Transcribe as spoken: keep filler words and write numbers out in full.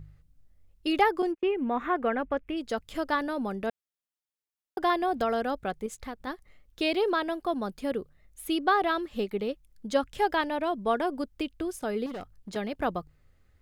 ଇଡାଗୁଞ୍ଜି ମହାଗଣପତି ଯକ୍ଷଗାନ ମଣ୍ଡଳୀ ଯକ୍ଷଗାନ ଦଳର ପ୍ରତିଷ୍ଠାତା କେରେମାନଙ୍କ ମଧ୍ୟରୁ ଶିବାରାମ ହେଗଡ଼େ ଯକ୍ଷଗାନର ବଡ଼ଗୁତିଟ୍ଟୁ ଶୈଳୀର ଜଣେ ପ୍ରବକ୍ତା ।